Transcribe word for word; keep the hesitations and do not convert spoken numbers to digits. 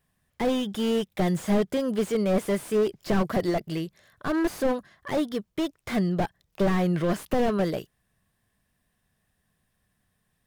ꯑꯩꯒꯤ consulting business ꯑꯁꯤ ꯆꯥꯎꯈꯠꯂꯛꯂꯤ, ꯑꯃꯁꯨꯡ ꯑꯩꯒꯤ ꯄꯤꯛ ꯊꯟꯕ ꯀ꯭ꯂꯥꯏꯟꯠ ꯔꯣꯁꯇꯔ ꯑꯃ ꯂꯩ꯫